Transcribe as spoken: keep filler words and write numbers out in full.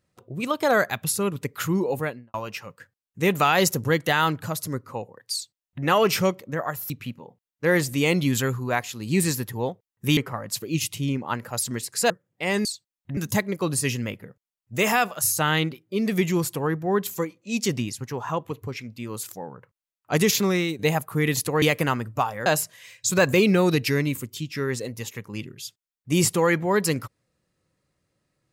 We look at our episode with the crew over at Knowledge Hook. They advise to break down customer cohorts. At Knowledge Hook, there are three people. There is the end user who actually uses the tool, the cards for each team on customer success, and the technical decision maker. They have assigned individual storyboards for each of these, which will help with pushing deals forward. Additionally, they have created story economic buyers so that they know the journey for teachers and district leaders. These storyboards and